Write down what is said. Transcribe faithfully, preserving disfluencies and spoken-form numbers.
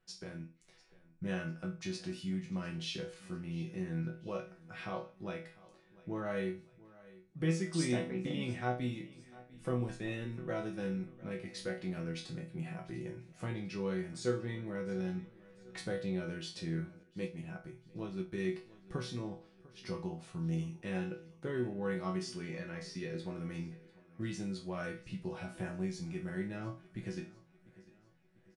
It's been, man, a, just a huge mind shift for me in what, how, like, where I, basically being happy from within rather than like expecting others to make me happy, and finding joy in serving rather than expecting others to make me happy was a big personal struggle for me, and very rewarding, obviously. And I see it as one of the main reasons why people have families and get married now, because it